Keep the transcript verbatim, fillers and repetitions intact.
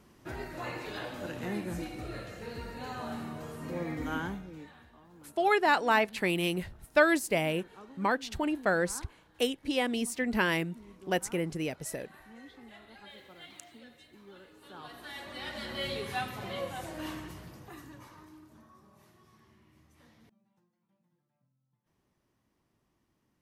For that live training, Thursday, March twenty-first, eight p.m. Eastern Time. Let's get into the episode.